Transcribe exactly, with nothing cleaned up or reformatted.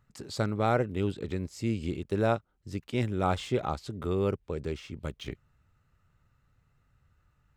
Xinhua news agency یہِ اطلاع زِ کینٛہہ لاشہِ آسہٕ غٲر پٲدائشی بچہِ۔